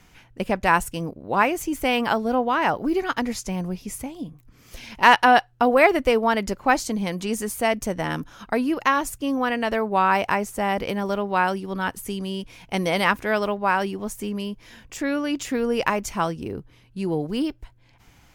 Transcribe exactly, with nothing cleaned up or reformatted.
They kept asking, why is he saying a little while? We do not understand what he's saying. Uh, uh, aware that they wanted to question him, Jesus said to them, are you asking one another why I said, in a little while you will not see me, and then after a little while you will see me? Truly, truly, I tell you, you will weep